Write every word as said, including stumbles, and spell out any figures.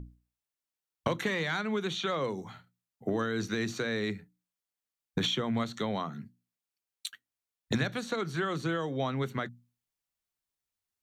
Okay, on with the show. Or as they say, the show must go on. In episode zero zero one with my